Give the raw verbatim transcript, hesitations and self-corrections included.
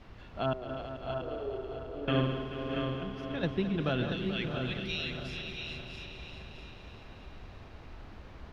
Uh, uh, you know, I'm just kind of thinking about it. Like, like games.